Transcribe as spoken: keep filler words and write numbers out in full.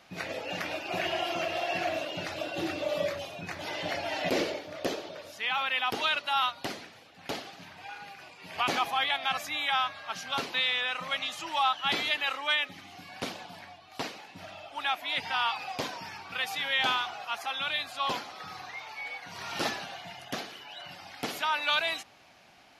Se abre la puerta. Baja Fabián García, ayudante de Rubén Insúa. Ahí viene Rubén. Una fiesta. Recibe a, a San Lorenzo. San Lorenzo.